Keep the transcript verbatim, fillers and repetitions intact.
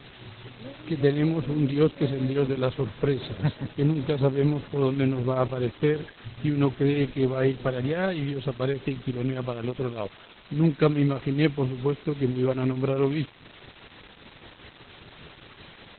que tenemos un Dios que es el Dios de las sorpresas, que nunca sabemos por dónde nos va a aparecer y uno cree que va a ir para allá y Dios aparece y tironea para el otro lado. Nunca me imaginé, por supuesto, que me iban a nombrar obispo.